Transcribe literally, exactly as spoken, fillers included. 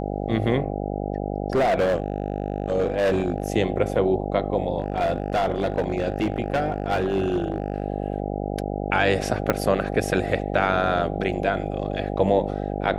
Uh-huh. Claro, él siempre se busca como adaptar la comida típica al, a esas personas que se les está brindando. Es como a,